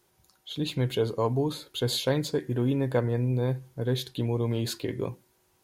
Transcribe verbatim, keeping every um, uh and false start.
"Szliśmy przez obóz, przez szańce i ruiny kamienne, resztki muru miejskiego."